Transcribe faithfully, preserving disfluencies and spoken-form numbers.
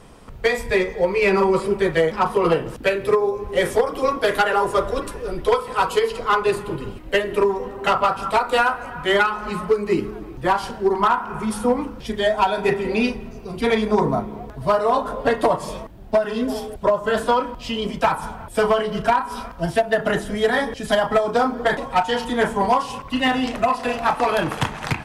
Peste o mie nouă sute de absolvenți pentru efortul pe care l-au făcut în toți acești ani de studii, pentru capacitatea de a izbândi, de a-și urma visul și de a-l îndeplini în cele din urmă. Vă rog pe toți, părinți, profesori și invitați, să vă ridicați în semn de prețuire și să-i aplaudăm pe acești tineri frumoși, tinerii noștri absolvenți.